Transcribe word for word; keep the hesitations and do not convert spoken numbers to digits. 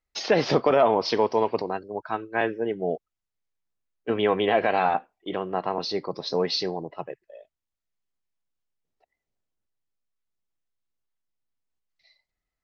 実際そこではもう仕事のこと何も考えずにもう海を見ながらいろんな楽しいことして美味しいもの食べて。